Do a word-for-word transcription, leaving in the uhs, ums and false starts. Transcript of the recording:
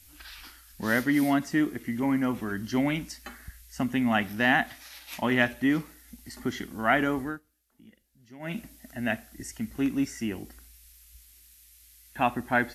wherever you want to. If you're going over a joint, something like that, all you have to do is push it right over the joint, and that is completely sealed. Copper pipes